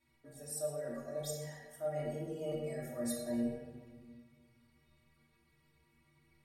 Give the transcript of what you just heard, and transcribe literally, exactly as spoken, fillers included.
The solar eclipse from an Indian Air Force plane.